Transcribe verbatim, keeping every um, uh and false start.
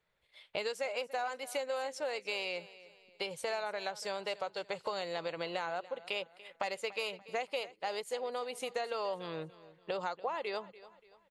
Entonces estaban diciendo eso de que de esa era la relación de Pato de Pez con el- la mermelada, porque parece que, ¿sabes qué? A veces uno visita los, mm, los acuarios